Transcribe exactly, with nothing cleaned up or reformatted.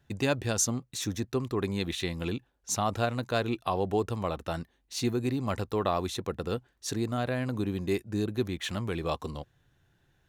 വിദ്യാഭ്യാസം, ശുചിത്വം തുടങ്ങിയ വിഷയങ്ങളിൽ സാധാരണക്കാരിൽ അവബോധം വളർത്താൻ ശിവഗിരി മഠത്തോടാവശ്യപ്പെട്ടത് ശ്രീനാരായണ ഗുരുവിന്റെ ദീർഘവീക്ഷണം വെളിവാക്കുന്നു.